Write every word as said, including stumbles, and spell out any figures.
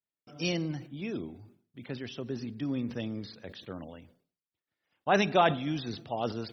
in you because you're so busy doing things externally. Well, I think God uses pauses